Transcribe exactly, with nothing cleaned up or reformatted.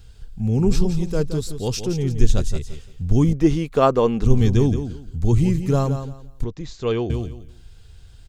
মনুসংহিতায় তো স্পষ্ট নির্দেশ আছে, বৈদেহিকাদন্ধ্রমেদৌ বহির্গ্রাম প্রতিশ্রয়ৌ।